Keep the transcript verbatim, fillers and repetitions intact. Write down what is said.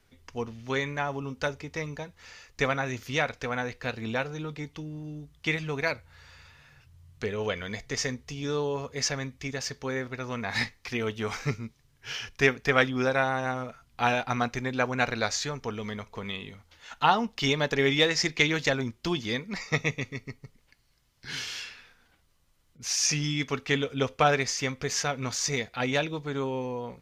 por buena voluntad que tengan, te van a desviar, te van a descarrilar de lo que tú quieres lograr. Pero bueno, en este sentido, esa mentira se puede perdonar, creo yo. Te, te va a ayudar a, a, a mantener la buena relación, por lo menos con ellos. Aunque me atrevería a decir que ellos ya lo intuyen. Sí, porque lo- los padres siempre saben, no sé, hay algo, pero